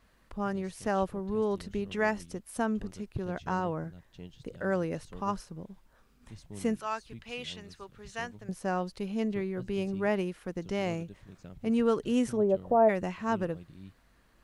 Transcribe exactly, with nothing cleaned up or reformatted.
upon yourself a rule to be dressed at some particular hour, the earliest possible, since occupations will present themselves to hinder your being ready for the day, and you will easily acquire the habit of